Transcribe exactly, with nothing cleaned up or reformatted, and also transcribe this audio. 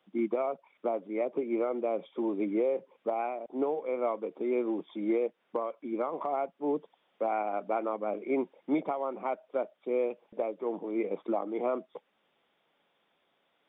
دیدار وضعیت ایران در سوریه و نوع رابطه روسیه با ایران خواهد بود و بنابراین میتوان حد زد که در جمهوری اسلامی هم